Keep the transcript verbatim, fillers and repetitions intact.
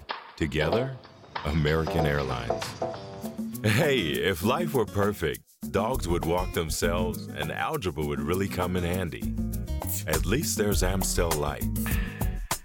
Together, American Airlines. Hey, if life were perfect, dogs would walk themselves and algebra would really come in handy. At least there's Amstel Light.